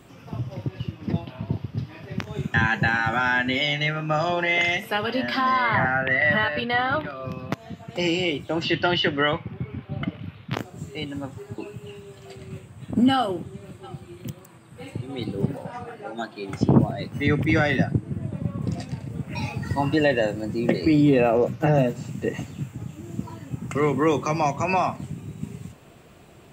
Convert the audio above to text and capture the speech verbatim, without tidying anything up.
Sawadika. Happy now? Hey, hey, don't shoot, don't shoot, bro. Hey, naman. No. May lomo. Lomo K C Y. P O P Y la. Không biết là mình đi về. P là. Bro, bro, come on, come on.